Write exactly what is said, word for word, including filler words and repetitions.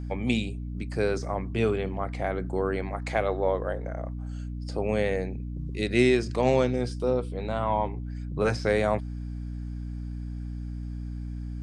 on me because I'm building my category and my catalog right now. So when it is going and stuff, and now I'm, let's say I'm